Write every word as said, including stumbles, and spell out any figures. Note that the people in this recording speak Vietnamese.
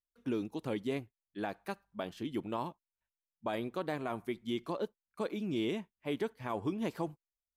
Chất lượng của thời gian là cách bạn sử dụng nó. Bạn có đang làm việc gì có ích, có ý nghĩa hay rất hào hứng hay không?